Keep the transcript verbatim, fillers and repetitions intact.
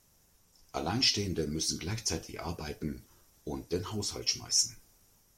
Alleinstehende müssen gleichzeitig arbeiten und den Haushalt schmeißen.